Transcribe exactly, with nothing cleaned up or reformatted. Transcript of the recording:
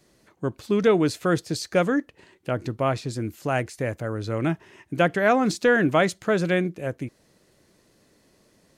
Where Pluto was first discovered, Doctor Bosch is in Flagstaff, Arizona, and Doctor Alan Stern, Vice President at the